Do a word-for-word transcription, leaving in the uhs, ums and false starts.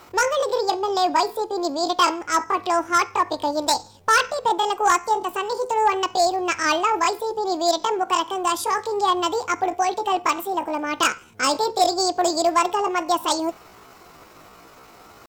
Mangalagiri MLA వైసీపీని వీడటం అప్పట్లో hot topic అయ్యింది. పార్టీ పెద్దలకు అత్యంత సన్నిహితుడు అన్న పేరున్న ఆళ్ల వైసీపీని వీడటం ఒక రకంగా షాకింగ్ అన్నది అప్పుడు పొలిటికల్ పరిశీలకుల మాట. అయితే తిరిగి ఇప్పుడు ఇరు వర్గాల మధ్య సయోధ్య